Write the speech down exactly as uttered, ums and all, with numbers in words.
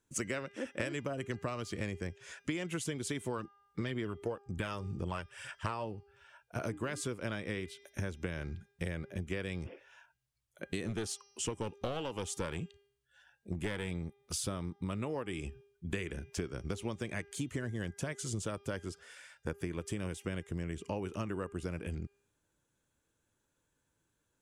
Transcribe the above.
The government, anybody can promise you anything. Be interesting to see for maybe a report down the line how aggressive N I H has been in, in getting, in this so-called all of us study, getting some minority data to them. That's one thing I keep hearing here in Texas and South Texas, that the Latino Hispanic community is always underrepresented in